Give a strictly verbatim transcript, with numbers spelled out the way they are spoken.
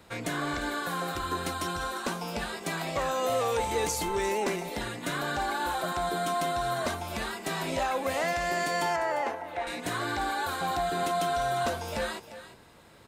Oh yes we Yahweh